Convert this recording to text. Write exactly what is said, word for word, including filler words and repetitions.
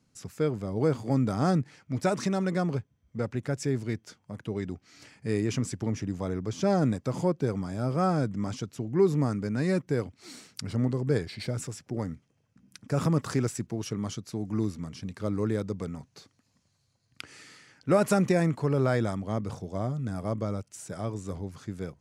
סופר והעורך רון דהן, מוצד חינם לגמרי, באפליקציה עברית, רק תורידו. יש שם סיפורים של יובל אלבשן, נטע חוטר, מאיה ארד, משה צור גלוזמן, בין היתר. יש שם עוד הרבה, שישה עשר סיפורים. ככה מתחיל הסיפור של משה צור גלוזמן, שנקרא לא ליד הבנות. לא עצמתי עין כל הלילה, אמרה הבחורה, נערה בעלת שיער זהוב חיוור.